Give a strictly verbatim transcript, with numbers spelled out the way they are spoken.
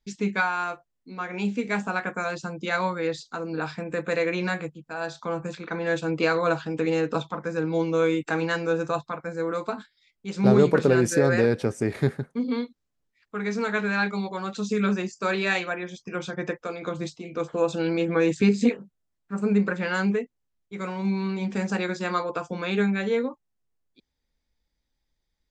turística magnífica. Está la Catedral de Santiago, que es a donde la gente peregrina, que quizás conoces el Camino de Santiago, la gente viene de todas partes del mundo y caminando desde todas partes de Europa, y es La muy veo por impresionante de televisión, ver. de hecho, sí. Ujú. Porque es una catedral como con ocho siglos de historia y varios estilos arquitectónicos distintos, todos en el mismo edificio, bastante impresionante, y con un incensario que se llama botafumeiro en gallego.